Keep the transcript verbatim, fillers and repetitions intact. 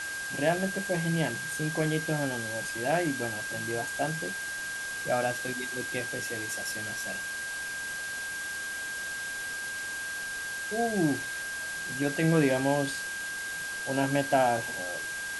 Realmente fue genial. Cinco añitos en la universidad y bueno, aprendí bastante y ahora estoy viendo qué especialización hacer. Uf, yo tengo, digamos, unas metas